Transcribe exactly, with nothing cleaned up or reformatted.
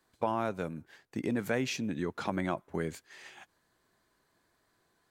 inspire them, the innovation that you're coming up with.